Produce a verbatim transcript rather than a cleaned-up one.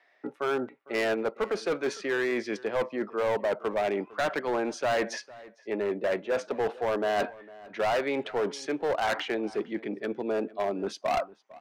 Confirmed. And the purpose of this series is to help you grow by providing practical insights in a digestible format, driving towards simple actions that you can implement on the spot.